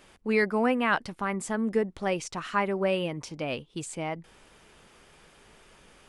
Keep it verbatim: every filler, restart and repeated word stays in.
"We are going out to find some good place to hide away in today," he said.